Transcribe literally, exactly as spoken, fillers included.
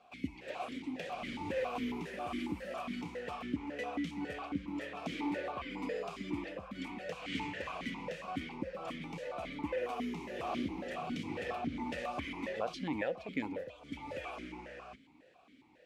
Let's hang out together.